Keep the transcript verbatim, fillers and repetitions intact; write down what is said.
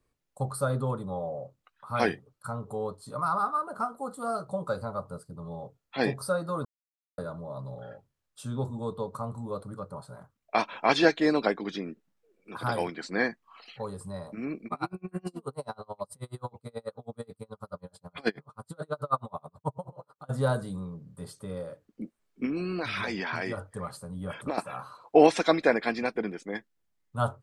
国際通りも、はい、はい、観光地、まあまあまあまあ観光地は今回行かなかったですけども、はい。国際通りはもうあの、中国語と韓国語が飛び交ってましたね。あ、アジア系の外国人の方が多いんですね。多いですね。うん、まあ、ちょっとね、あの、西洋系、欧米系の方もいらっしゃいますけど、はち割方はもう、あの、アジア人でして、うん、はいはい。賑わってました、賑わってままあ、した。大阪みたいな感じになってるんですね。なっ